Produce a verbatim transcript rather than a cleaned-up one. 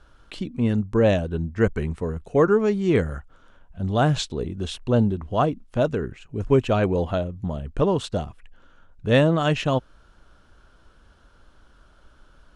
keep me in bread and dripping for a quarter of a year, and lastly the splendid white feathers with which I will have my pillow stuffed. Then I shall